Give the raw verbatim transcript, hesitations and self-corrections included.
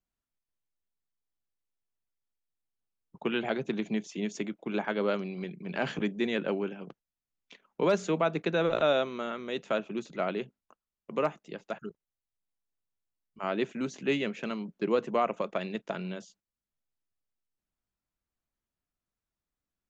كل الحاجات اللي في نفسي، نفسي اجيب كل حاجه بقى من من, من اخر الدنيا لاولها بقى. وبس. وبعد كده بقى اما أما يدفع الفلوس اللي عليه براحتي افتح له. ما عليه فلوس ليا، مش انا دلوقتي بعرف اقطع النت عن الناس.